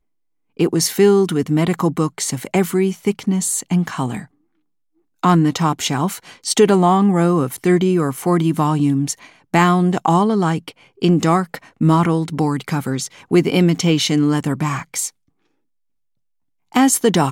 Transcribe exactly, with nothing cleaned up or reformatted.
It was filled with medical books of every thickness and color. On the top shelf stood a long row of thirty or forty volumes, bound all alike in dark, mottled board covers with imitation leather backs. As the doctor